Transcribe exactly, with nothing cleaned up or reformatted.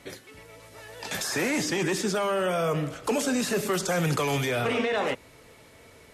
Sí, sí, this is our... Um, ¿Cómo se dice first time en Colombia? Primera vez.